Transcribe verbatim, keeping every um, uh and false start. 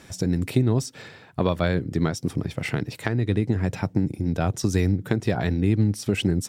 ist in den Kinos. Aber weil die meisten von euch wahrscheinlich keine Gelegenheit hatten, ihn da zu sehen, könnt ihr ein Leben zwischen den